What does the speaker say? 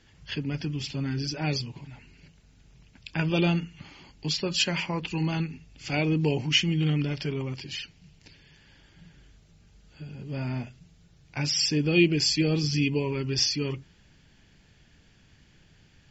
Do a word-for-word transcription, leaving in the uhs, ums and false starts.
خدمت دوستان عزیز عرض بکنم. اولا استاد شحات رو من فرد باهوشی میدونم در تلاوتش و از صدای بسیار زیبا و بسیار